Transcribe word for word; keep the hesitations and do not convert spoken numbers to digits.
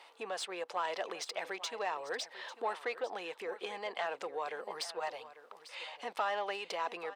You must reapply it at least every two hours, more frequently if you're in and out of the water or sweating. And finally, dabbing your